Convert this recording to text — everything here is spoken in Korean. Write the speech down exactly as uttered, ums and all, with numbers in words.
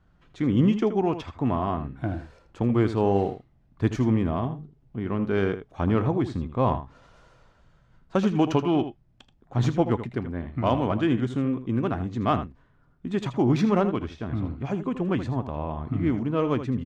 지금 인위적으로 자꾸만 네. 정부에서 대출금리나 이런 데 관여를 하고 있으니까 사실 뭐 저도 관심법이 없기 때문에 음. 마음을 완전히 읽을 수 있는 건 아니지만 이제 자꾸 의심을 하는 거죠, 시장에서. 음. 야, 이거 정말 이상하다. 이게 우리나라가 지금